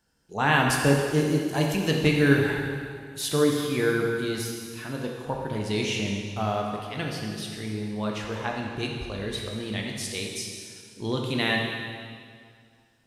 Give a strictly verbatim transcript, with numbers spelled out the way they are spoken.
labs, but it, it, I think the bigger story here is kind of the corporatization of the cannabis industry, in which we're having big players from the United States looking at